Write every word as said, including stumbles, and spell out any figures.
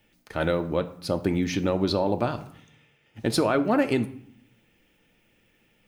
kind of what Something You Should Know was all about. And so I want to in